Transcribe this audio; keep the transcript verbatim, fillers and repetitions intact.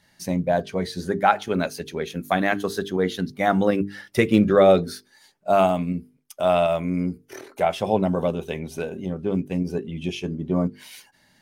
same bad choices that got you in that situation, financial situations, gambling, taking drugs, um, um, gosh, a whole number of other things that, you know, doing things that you just shouldn't be doing.